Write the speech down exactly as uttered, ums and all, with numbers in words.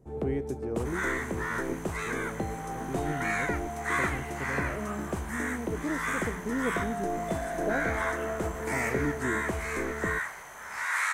Вы это делали? Во-первых, это было, будет всегда. А, у людей.